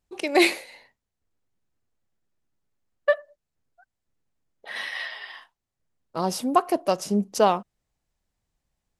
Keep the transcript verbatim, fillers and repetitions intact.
웃기네. 아, 신박했다, 진짜.